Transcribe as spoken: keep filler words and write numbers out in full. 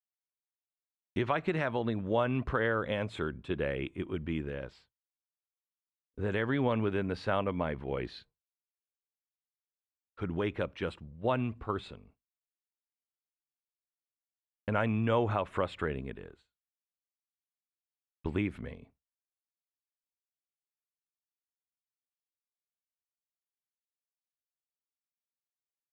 If I could have only one prayer answered today, it would be this: that everyone within the sound of my voice could wake up just one person. And I know how frustrating it is. Believe me.